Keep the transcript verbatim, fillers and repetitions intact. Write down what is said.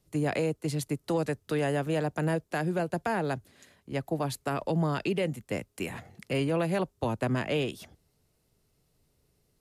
ja eettisesti tuotettuja ja vieläpä näyttää hyvältä päällä ja kuvastaa omaa identiteettiä. Ei ole helppoa tämä ei.